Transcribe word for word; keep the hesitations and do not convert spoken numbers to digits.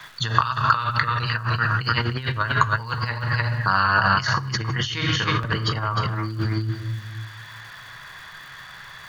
जो आप काम करते हैं अपने अपने लिए वर्क और है, इसको डिफरेंशिएट जरूर देखिए आप।